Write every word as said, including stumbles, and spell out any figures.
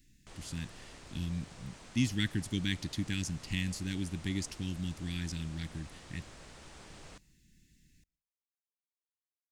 percent. Um, these records go back to two thousand ten, so that was the biggest twelve-month rise on record at